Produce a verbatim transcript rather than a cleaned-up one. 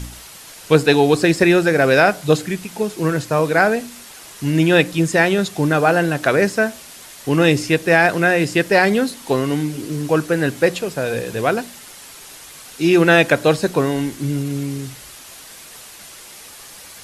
Pues digo, hubo seis heridos de gravedad, dos críticos, uno en estado grave, un niño de quince años con una bala en la cabeza, uno de diecisiete, una de diecisiete años con un, un golpe en el pecho, o sea, de, de bala, y una de catorce con un, un